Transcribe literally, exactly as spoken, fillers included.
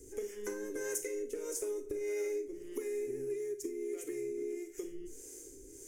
I'm asking just one thing. Will you teach me?